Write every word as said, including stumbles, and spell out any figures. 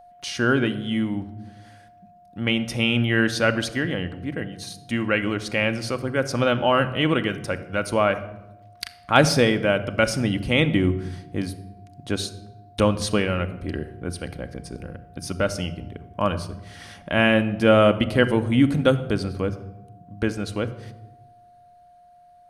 sure that you maintain your cybersecurity on your computer. You just do regular scans and stuff like that. Some of them aren't able to get detected. That's why I say that the best thing that you can do is just don't display it on a computer that's been connected to the internet. It's the best thing you can do, honestly. And uh, be careful who you conduct business with. Business with.